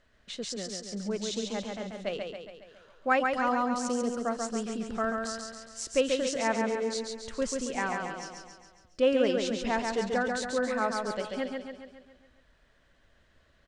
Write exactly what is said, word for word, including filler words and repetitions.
in which she had had faith. White columns seen across leafy parks, spacious avenues, twisty alleys. Daily she passed a dark square house with a hint